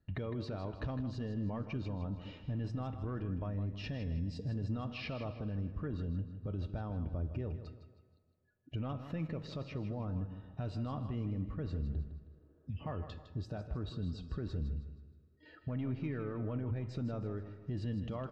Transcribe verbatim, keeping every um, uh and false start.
goes out, comes in, marches on, and is not burdened by any chains, and is not shut up in any prison, but is bound by guilt. Do not think of such a one as not being imprisoned. The heart is that person's prison. When you hear one who hates another is in dark